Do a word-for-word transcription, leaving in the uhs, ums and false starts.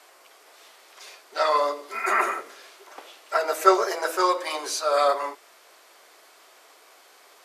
Now, uh, in, the Phil in the Philippines, um,